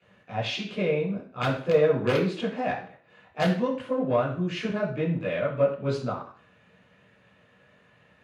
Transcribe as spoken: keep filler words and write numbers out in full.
As she came, Anthea raised her head, and looked for one who should have been there, but was not.